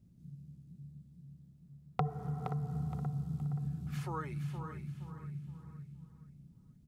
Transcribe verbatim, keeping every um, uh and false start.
Free, free, free.